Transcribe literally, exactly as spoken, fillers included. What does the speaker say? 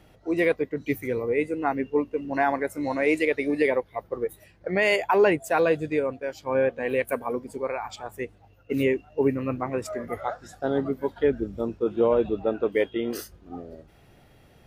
ওই জায়গা তো একটু ডিফিকাল্ট হবে। এই জন্য আমি বলতে মনে হয়, আমার কাছে মনে হয় এই জায়গা থেকে ওই জায়গা আরো খারাপ করবে। আল্লাহর ইচ্ছা, আল্লাহ যদি সহায় হয় তাহলে একটা ভালো কিছু করার আশা আছে। এ নিয়ে অভিনন্দন বাংলাদেশ টিমকে। পাকিস্তানের বিপক্ষে দুর্দান্ত জয়, দুর্দান্ত ব্যাটিং,